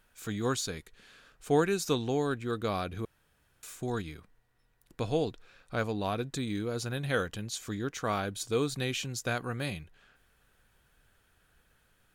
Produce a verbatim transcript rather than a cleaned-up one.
for your sake. For it is the Lord your God who for you. Behold, I have allotted to you as an inheritance for your tribes those nations that remain,